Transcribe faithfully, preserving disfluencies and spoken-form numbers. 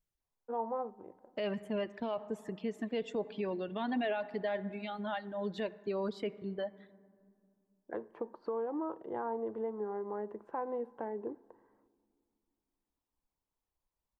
Olmaz mıydı? Evet evet haklısın. Kesinlikle çok iyi olur. Ben de merak ederdim dünyanın hali ne olacak diye o şekilde. Yani çok zor ama yani bilemiyorum artık. Sen ne isterdin?